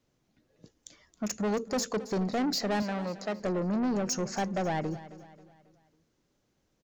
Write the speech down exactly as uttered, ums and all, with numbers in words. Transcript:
Els productes que obtindrem seran el nitrat d'alumini i el sulfat de bari.